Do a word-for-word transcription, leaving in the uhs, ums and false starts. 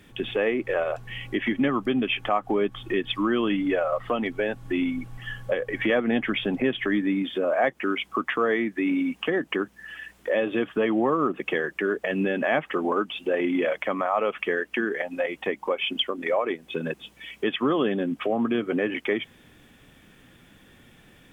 to say. Uh, if you've never been to Chautauqua, it's, it's really uh, a fun event. The uh, if you have an interest in history, these uh, actors portray the character as if they were the character, and then afterwards they uh, come out of character and they take questions from the audience, and it's it's really an informative and educational